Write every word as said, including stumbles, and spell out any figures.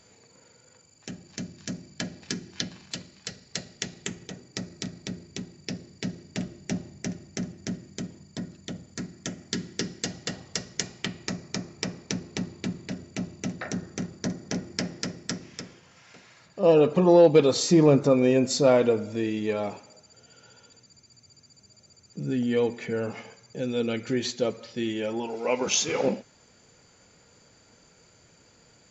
All right, I put a little bit of sealant on the inside of the uh, the yoke here, and then I greased up the uh, little rubber seal.